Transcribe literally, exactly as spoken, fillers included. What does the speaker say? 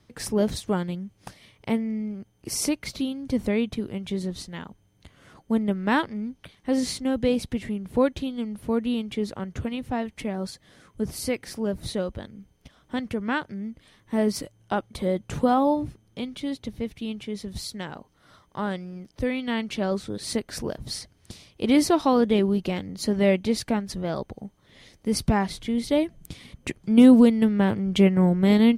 six lifts running, and sixteen to thirty-two inches of snow. Windham Mountain has a snow base between fourteen and forty inches on twenty-five trails with six lifts open. Hunter Mountain has up to twelve inches to fifty inches of snow on thirty-nine trails with six lifts. It is a holiday weekend, so there are discounts available. This past Tuesday, New Windham Mountain General Manager